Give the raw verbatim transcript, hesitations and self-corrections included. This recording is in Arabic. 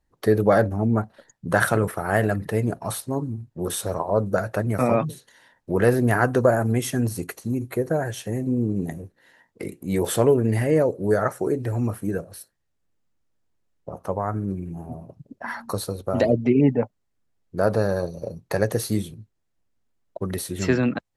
ابتدوا بقى ان هم دخلوا في عالم تاني اصلا وصراعات بقى تانية اه. خالص. ولازم يعدوا بقى ميشنز كتير كده عشان يوصلوا للنهاية ويعرفوا ايه اللي هم فيه ده اصلا. فطبعا قصص ده بقى. قد ايه ده؟ لا ده تلاتة سيزون، كل سيزون. سيزون